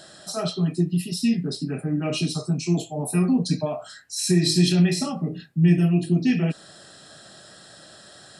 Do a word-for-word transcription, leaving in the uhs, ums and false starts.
Ça a été difficile parce qu'il a fallu lâcher certaines choses pour en faire d'autres. C'est pas, c'est, c'est jamais simple. Mais d'un autre côté, ben,